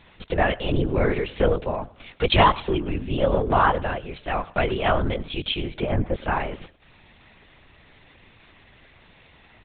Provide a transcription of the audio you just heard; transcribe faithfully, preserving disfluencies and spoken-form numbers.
just about any word or syllable, but you actually reveal a lot about yourself by the elements you choose to emphasize.